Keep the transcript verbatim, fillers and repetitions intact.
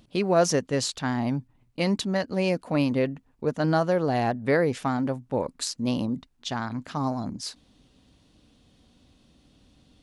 He was at this time intimately acquainted with another lad very fond of books named John Collins.